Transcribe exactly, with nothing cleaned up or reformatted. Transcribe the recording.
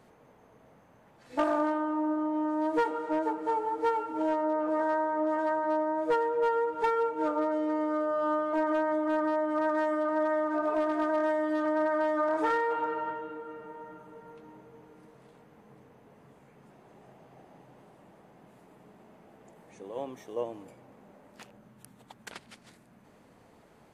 Shalom, shalom.